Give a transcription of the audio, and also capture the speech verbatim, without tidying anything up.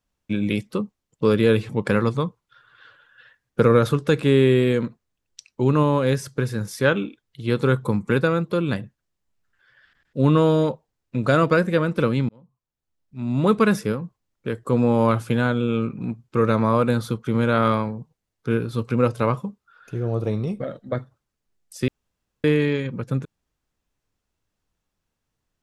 listo, podría elegir buscar a los dos, pero resulta que uno es presencial y otro es completamente online. Uno gana prácticamente lo mismo, muy parecido, que es como al final un programador en sus primeras, pre- sus primeros trabajos. ¿Qué como trainee? Ba- ba- sí, eh, bastante